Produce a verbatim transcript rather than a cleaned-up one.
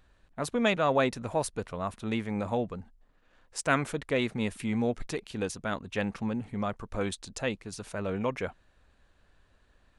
As we made our way to the hospital after leaving the Holborn, Stamford gave me a few more particulars about the gentleman whom I proposed to take as a fellow lodger.